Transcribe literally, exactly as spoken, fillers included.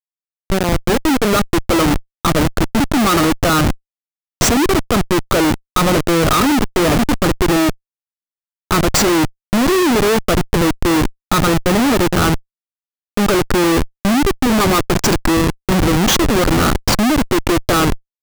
எல்லா பூக்களும் அவளுக்கு பிடித்தமானவைத்தான். செம்பருத்தம் பூக்கள் அவளுக்கு ஆனந்தத்தை அதிகப்படுத்தின. அவற்றை நிறைய நிறைய பறித்து வைத்து அவள் விளையாடினாள். உங்களுக்கு இந்த பூமாமா பிடிச்சிருக்கு என்று நிஷா ஒரு நாள் சுந்தரத்தை கேட்டாள்.